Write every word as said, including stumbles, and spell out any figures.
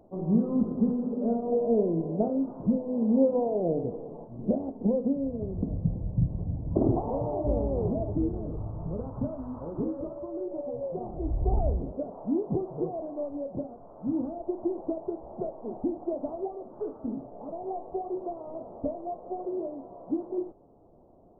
U C L A nineteen-year-old Zach Levine. Oh, yes he is. But I tell you, he's unbelievable. Zach is fine. You put Jordan on your back, you had to do something special. He says, I want a fifty. I don't want forty-nine. Don't want forty-eight. Give me